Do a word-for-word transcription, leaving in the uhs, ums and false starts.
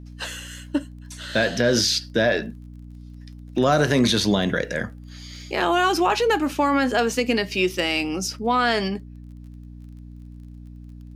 that does that. A lot of things just aligned right there. Yeah, when I was watching that performance, I was thinking a few things. One,